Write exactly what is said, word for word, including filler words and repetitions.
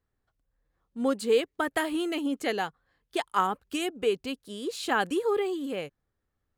مجھے پتہ ہی نہیں چلا کہ آپ کے بیٹے کی شادی ہو رہی ہے!